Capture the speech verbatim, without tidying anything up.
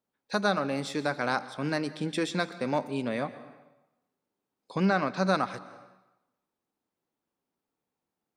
ただの練習だからそんなに緊張しなくてもいいのよ。こんなのただのは